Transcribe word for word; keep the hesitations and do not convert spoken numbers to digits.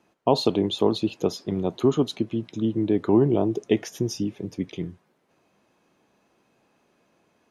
Außerdem soll sich das im Naturschutzgebiet liegende Grünland extensiv entwickeln.